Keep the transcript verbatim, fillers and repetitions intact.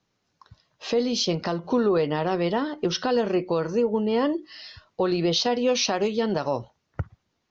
Felixen kalkuluen arabera, Euskal Herriko erdigunean Olibesario saroian dago.